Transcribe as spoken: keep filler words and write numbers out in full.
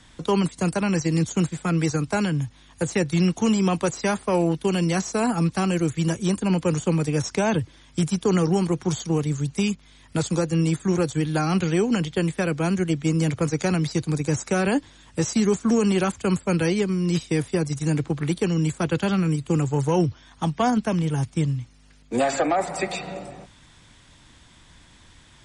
atao amin'ny fitantanana izay nentsoa ny fifanomezan-tanana tsy adino koa ny mampatsiafa ao taona ny asa amin'ny tana ireo vina entina mampandroso Madagasikara ity taona roa amby roapolo sy roa arivo ity. Nasongadin'ny Flora Joella Andry ireo nandritra ny fiaraban'ireo lehibe ny androm-panjakana misy eto Madagasikara sy ireo filoha ny rafitra mifandray amin'ny fiadidian'ny Repoblika noho ny fahatratrarana ny taona vaovao ampahany tamin'ny lahateniny. Niasa mafy tsika.